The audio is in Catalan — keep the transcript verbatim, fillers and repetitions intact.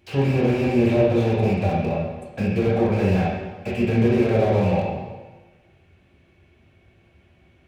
Surt de i nosaltres el comptable, en Pere Cornellà, a qui també li agradava molt.